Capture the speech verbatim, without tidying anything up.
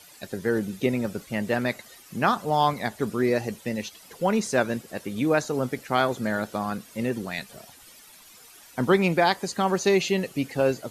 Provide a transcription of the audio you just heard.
at the very beginning of the pandemic, not long after Bria had finished twenty-seventh at the U S Olympic Trials Marathon in Atlanta. I'm bringing back this conversation because a